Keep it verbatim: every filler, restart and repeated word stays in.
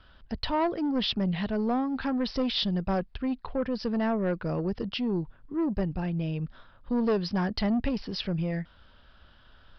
A tall Englishman had a long conversation about three quarters of an hour ago with a Jew, Reuben by name, who lives not ten paces from here.